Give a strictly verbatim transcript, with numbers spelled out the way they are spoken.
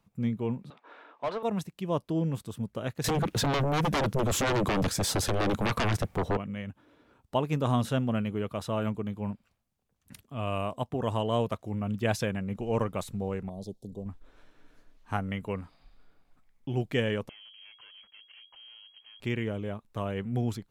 niin kuin, on se varmasti kiva tunnustus, mutta ehkä silloin, silloin mietitään nyt niin Suomen kontekstissa silloin niin vakavasti puhuen, niin palkintohan on semmoinen, niin kuin, joka saa jonkun niin kuin, ää, apurahalautakunnan jäsenen niin kuin orgasmoimaan sitten, kun hän niin kuin, lukee jotain kirjailija tai muusikko